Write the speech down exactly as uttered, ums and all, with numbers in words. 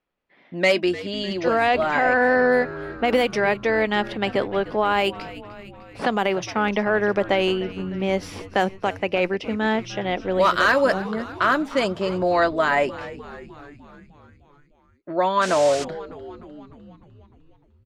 Maybe he drugged like, her. Maybe they drugged her enough to make it look like somebody was trying to hurt her, but they missed, the, like they gave her too much, and it really. Well, I would. I'm thinking more like Ronald